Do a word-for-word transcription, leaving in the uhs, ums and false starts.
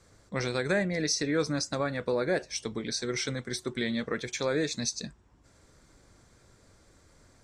Уже тогда имелись серьезные основания полагать, что были совершены преступления против человечности.